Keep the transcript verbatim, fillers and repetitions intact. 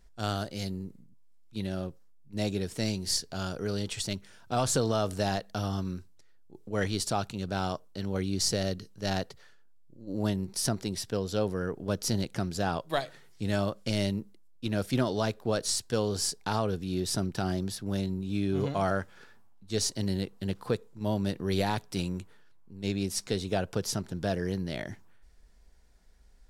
uh, in, you know, negative things. Uh, really interesting. I also love that um, where he's talking about and where you said that when something spills over, what's in it comes out. Right. You know, and, you know, if you don't like what spills out of you sometimes when you mm-hmm. are just in a, in a quick moment reacting, maybe it's because you got to put something better in there.